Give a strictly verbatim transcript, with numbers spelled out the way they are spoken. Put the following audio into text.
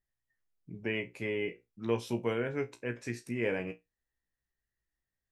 de que los superhéroes existieran